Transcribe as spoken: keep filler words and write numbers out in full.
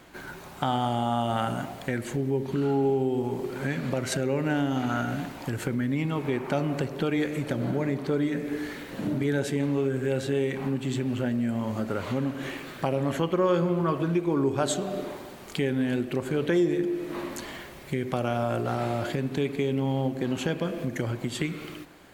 a el Fútbol Club eh, Barcelona, el femenino, que tanta historia y tan buena historia viene haciendo desde hace muchísimos años atrás. Bueno, para nosotros es un auténtico lujazo que en el Trofeo Teide, que para la gente que no, que no sepa, muchos aquí sí,